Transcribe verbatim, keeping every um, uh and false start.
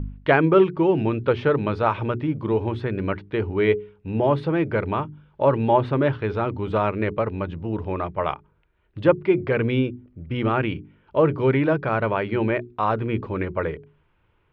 Campbell को मुंतशर मज़ाहमती ग्रोहों से निमटते हुए मौसम गर्मा और मौसम ख़िज़ां गुजारने पर मजबूर होना पड़ा, जबकि गर्मी, बीमारी और गोरिला कार्रवाइयों में आदमी खोने पड़े।